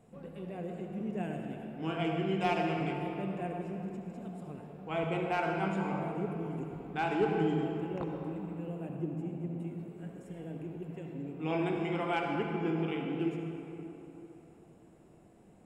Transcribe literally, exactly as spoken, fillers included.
mooy ay junni daara ñoo nekk. benn daara bi ci ci am soxla. waaye benn daara bi am soxla. daara yëpp dañuy jóg. daara yëpp dañuy jóg. te loolu nag mi ngi rogaat jëm ci jëm ci Sénégal gi jëm ci. loolu nag mi ngi rogaat lépp jëm ci réew mi jëm si.